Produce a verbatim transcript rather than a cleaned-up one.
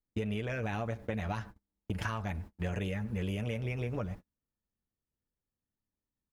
เย็นนี้เลิกแล้วไปไปไหนวะกินข้าวกันเดี๋ยวเลี้ยงเดี๋ยวเลี้ยงเลี้ยงเลี้ยงเลี้ยงหมดเลย